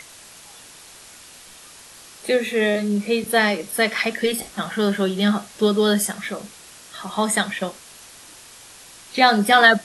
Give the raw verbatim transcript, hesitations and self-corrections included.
就是你可以在在还可以享受的时候，一定要多多的享受，好好享受，这样你将来